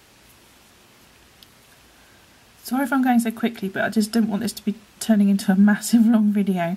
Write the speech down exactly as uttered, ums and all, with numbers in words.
Sorry if I'm going so quickly, but I just don't want this to be turning into a massive long video.